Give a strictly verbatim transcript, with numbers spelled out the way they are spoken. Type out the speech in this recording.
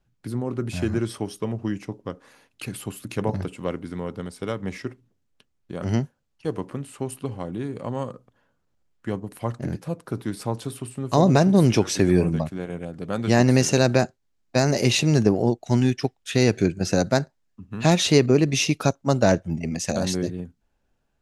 Bizim orada bir Aha. şeyleri soslama huyu çok var. Ke soslu kebap da var bizim orada mesela meşhur. Hı Yani hı. kebapın soslu hali ama ya bu farklı bir Evet. tat katıyor. Salça sosunu Ama falan ben de çok onu çok seviyor bizim seviyorum bak. oradakiler herhalde. Ben de çok Yani seviyorum. mesela ben ben eşimle de o konuyu çok şey yapıyoruz. Mesela ben Hı hı. her şeye böyle bir şey katma derdindeyim mesela Ben de işte. öyleyim.